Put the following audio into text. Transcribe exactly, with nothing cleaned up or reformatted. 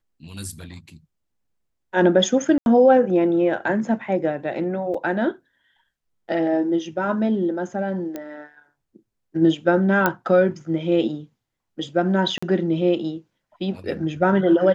مناسبة ليكي؟ انا بشوف ان هو يعني انسب حاجة، لانه انا آه، مش بعمل مثلا آه، مش بمنع كاربز نهائي، مش بمنع شوجر نهائي، في اه، مش بعمل اللي هو